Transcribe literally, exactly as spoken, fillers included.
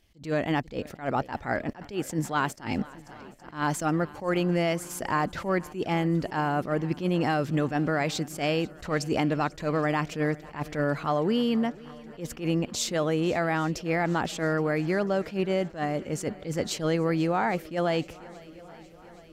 to do an update. Forgot about that part. An update since last time. Uh, so I'm recording this uh, towards the end of, or the beginning of November, I should say, towards the end of October, right after after Halloween. It's getting chilly around here. I'm not sure where you're located, but is it is it chilly where you are? I feel like